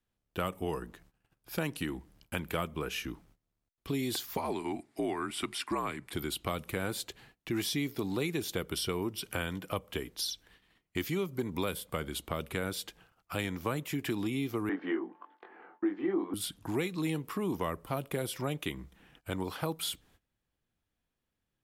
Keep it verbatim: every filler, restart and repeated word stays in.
dot org. Thank you, and God bless you. Please follow or subscribe to this podcast to receive the latest episodes and updates. If you have been blessed by this podcast, I invite you to leave a review. Reviews greatly improve our podcast ranking and will help